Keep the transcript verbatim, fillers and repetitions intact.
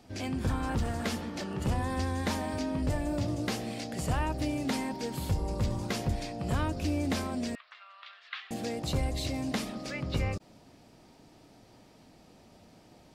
and harder and I know, 'cause I've been there before, knocking on the rejection, rejection.